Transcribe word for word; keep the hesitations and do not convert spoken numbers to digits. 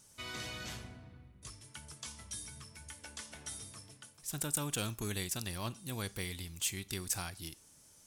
新州州長貝利珍尼安因為被廉署調查而